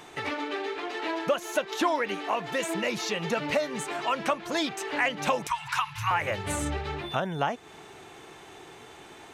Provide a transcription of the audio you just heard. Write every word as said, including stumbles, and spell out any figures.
The security of this nation depends on complete and total compliance. Unlike